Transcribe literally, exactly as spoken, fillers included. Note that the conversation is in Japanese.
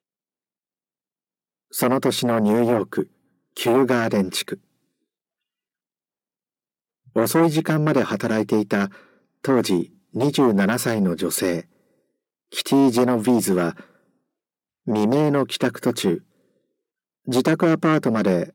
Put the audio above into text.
その年のニューヨークキューガーデン地区。遅い時間まで働いていた当時にじゅうななさいの女性キティ・ジェノビーズは未明の帰宅途中、自宅アパートまで